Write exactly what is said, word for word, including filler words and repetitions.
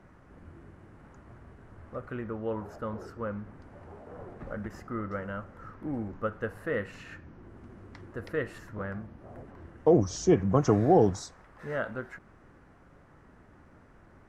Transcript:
Luckily the wolves don't swim. I'd be screwed right now. Ooh, but the fish, the fish swim. Oh shit! A bunch of wolves. Yeah, they're. Tr